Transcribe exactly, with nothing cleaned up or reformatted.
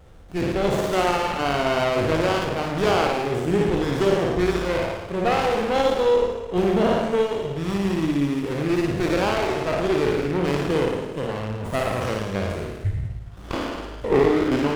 che possa eh, cambiare lo sviluppo del gioco per trovare un modo, un modo di reintegrare il fatto che per il momento non fa passare in casa.